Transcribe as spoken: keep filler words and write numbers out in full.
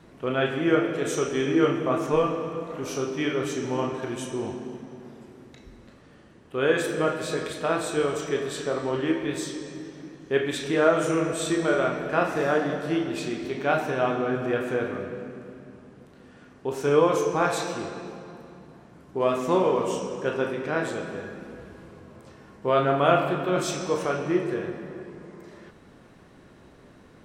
των Αγίων και σωτηρίων παθών του Σωτήρος ημών Χριστού. Το αίσθημα της εκστάσεως και της χαρμολύπης επισκιάζουν σήμερα κάθε άλλη κίνηση και κάθε άλλο ενδιαφέρον. Ο Θεός πάσχει, ο αθώος καταδικάζεται, ο αναμάρτητος συκοφαντείται,